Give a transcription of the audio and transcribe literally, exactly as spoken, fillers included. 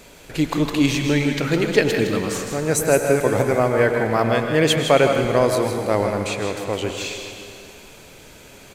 Takiej krótkiej, zimnej i trochę niewdzięcznej dla Was. No niestety, pogodę mamy jaką mamy. Mieliśmy parę dni mrozu, udało nam się otworzyć